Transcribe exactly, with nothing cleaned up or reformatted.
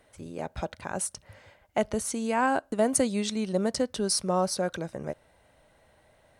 the C E R podcast. At the C E R, events are usually limited to a small circle of investors.